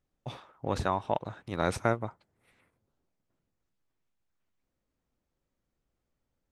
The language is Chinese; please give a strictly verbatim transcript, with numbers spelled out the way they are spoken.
我想好了，你来猜吧。